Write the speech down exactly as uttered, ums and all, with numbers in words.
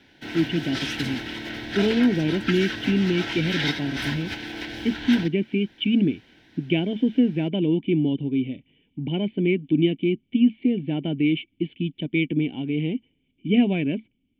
पूछे जा सकते हैं। कोरोना वायरस ने चीन में कहर बरपा रखा है। इसकी वजह से चीन में ग्यारह सौ से ज्यादा लोगों की मौत हो गई है। भारत समेत दुनिया के तीस से ज्यादा देश इसकी चपेट में आ गए हैं। यह वायरस